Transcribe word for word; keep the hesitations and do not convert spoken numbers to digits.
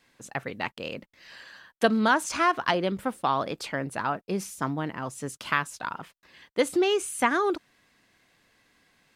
every decade. The must-have item for fall, it turns out, is someone else's cast-off. This may sound